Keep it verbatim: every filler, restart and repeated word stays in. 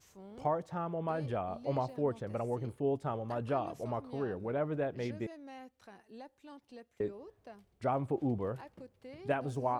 part-time on my job, on my fortune, but I'm working full-time on my job, on my career, whatever that may be. Driving for Uber, that was why